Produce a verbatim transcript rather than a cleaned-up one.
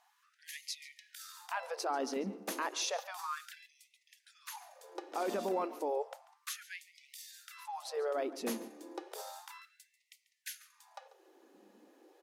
Advertising at Sheffield oh one one four, four zero eight two.